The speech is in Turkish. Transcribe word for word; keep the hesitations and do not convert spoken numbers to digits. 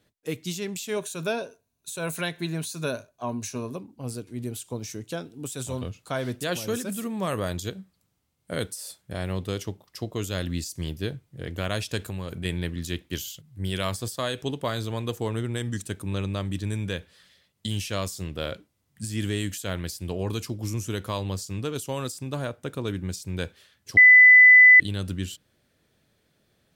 Ekleyeceğim bir şey yoksa da Sir Frank Williams'ı da almış olalım. Hazır Williams konuşuyorken. Bu sezon Olur. kaybettik ya maalesef. Şöyle bir durum var bence. Evet, yani o da çok çok özel bir ismiydi. E, garaj takımı denilebilecek bir mirasa sahip olup aynı zamanda Formula bir'in en büyük takımlarından birinin de inşasında, zirveye yükselmesinde, orada çok uzun süre kalmasında ve sonrasında hayatta kalabilmesinde çok inadı bir